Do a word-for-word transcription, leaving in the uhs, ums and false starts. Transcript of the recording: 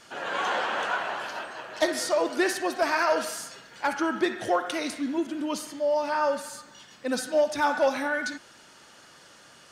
And so this was the house. After a big court case, we moved into a small house in a small town called Harrington.